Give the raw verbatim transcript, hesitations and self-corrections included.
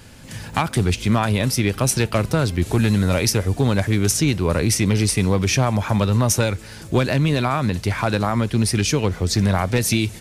عقب اجتماعه أمس بقصر قرطاج بكل من رئيس الحكومة لحبيب الصيد ورئيس مجلس نواب الشعب محمد الناصر والأمين العام للاتحاد العام التونسي للشغل حسين العباسي